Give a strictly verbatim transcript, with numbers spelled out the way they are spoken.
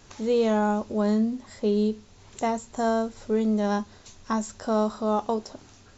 there when his best friend asked her out.